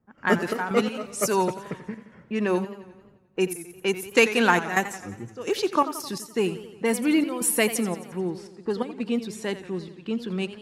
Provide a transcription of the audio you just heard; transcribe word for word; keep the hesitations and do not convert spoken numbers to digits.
and the family. So, you know, it's it's taken like that. So if she comes to stay, there's really no setting of rules, because when you begin to set rules, you begin to make